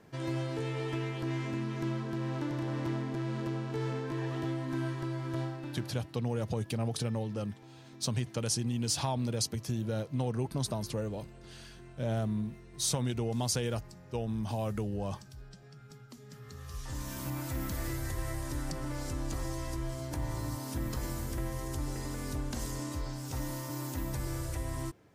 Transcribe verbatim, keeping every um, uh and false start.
Typ trettonåriga pojkarna var också den åldern som hittades i Nynäshamn respektive norrort någonstans tror jag det var. Um, som ju då, man säger att de har då